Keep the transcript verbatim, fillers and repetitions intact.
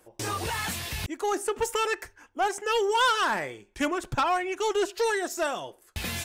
You're going supersonic? Let us know why! Too much power and you go destroy yourself!